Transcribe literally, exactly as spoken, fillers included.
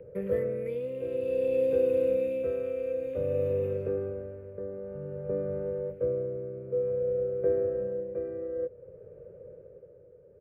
വന്നേ